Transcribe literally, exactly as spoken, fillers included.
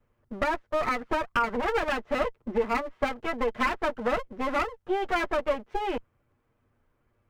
बस ओ अवसर आबे वाला छै जे हम सबके देखा सकबै जे हम की कह सकै छी।